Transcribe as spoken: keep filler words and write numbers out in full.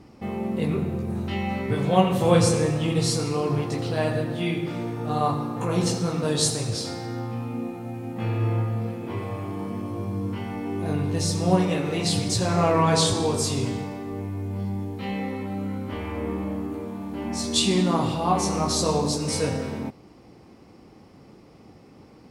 In, with one voice and in unison, Lord, we declare that you are greater than those things. And this morning at least we turn our eyes towards you. To tune our hearts and our souls into